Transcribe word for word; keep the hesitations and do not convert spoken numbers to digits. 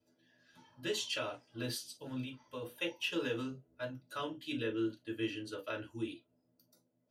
This chart lists only prefecture-level and county-level divisions of Anhui.